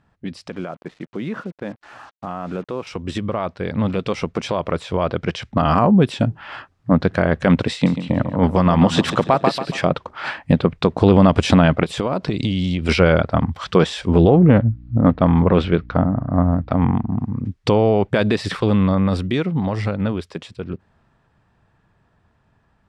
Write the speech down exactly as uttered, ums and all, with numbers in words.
відстрілятись і поїхати, а для того, щоб зібрати, ну, для того, щоб почала працювати причепна гаубиця, ну, така як ем три сім, вона мусить вкопатись спочатку. І тобто, коли вона починає працювати, і вже там хтось виловлює, ну, там розвідка, там, то п'ять-десять хвилин на, на збір може не вистачити.